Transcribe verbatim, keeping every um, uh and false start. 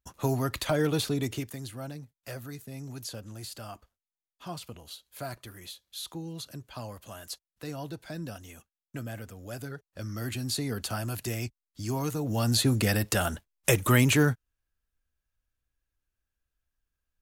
who work tirelessly to keep things running, everything would suddenly stop. Hospitals, factories, schools, and power plants, they all depend on you. No matter the weather, emergency, or time of day, you're the ones who get it done. At Grainger,